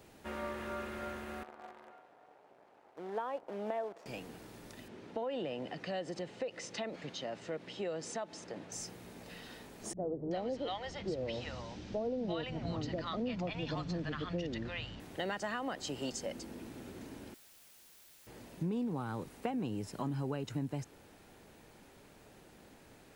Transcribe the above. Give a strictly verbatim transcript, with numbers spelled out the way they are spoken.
Like melting, boiling occurs at a fixed temperature for a pure substance. So as long, so as, as, long as it's pure, pure boiling, boiling water, water can't get any hotter than one hundred degrees, no matter how much you heat it. Meanwhile, Femi's on her way to invest.